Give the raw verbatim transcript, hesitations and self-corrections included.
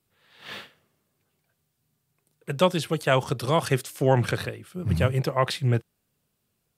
Dat is wat jouw gedrag heeft vormgegeven. Wat jouw interactie met